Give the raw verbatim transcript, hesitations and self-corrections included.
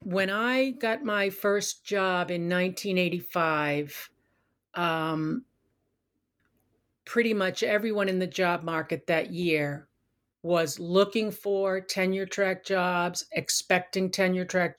when I got my first job in nineteen eighty-five, um, pretty much everyone in the job market that year was looking for tenure track jobs, expecting tenure track